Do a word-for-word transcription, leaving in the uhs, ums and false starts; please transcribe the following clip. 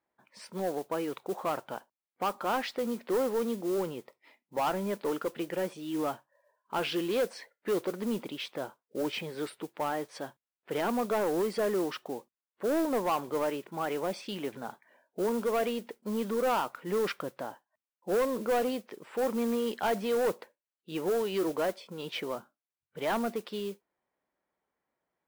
Снова поет кухарка. Пока что никто его не гонит. Барыня только пригрозила. А жилец Петр Дмитриевич-то очень заступается. Прямо горой за Лешку. Полно вам, говорит Марья Васильевна. Он, говорит, не дурак, Лешка-то. Он, говорит, форменный адиот. Его и ругать нечего. Прямо-таки